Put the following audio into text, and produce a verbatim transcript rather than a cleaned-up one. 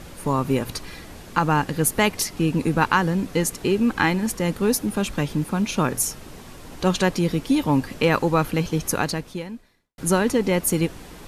vorwirft. Aber Respekt gegenüber allen ist eben eines der größten Versprechen von Scholz. Doch statt die Regierung eher oberflächlich zu attackieren, sollte der C D U